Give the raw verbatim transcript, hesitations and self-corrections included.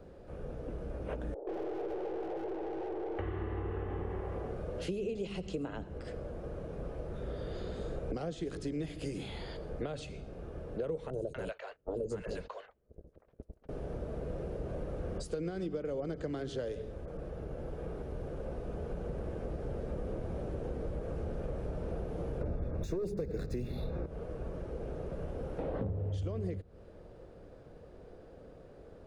في إلي حكي معك. ماشي اختي بنحكي. ماشي لروح أنا لكان على إذنكم. استناني برا وأنا كمان جاي. شو قصدك اختي؟ شلون هيك؟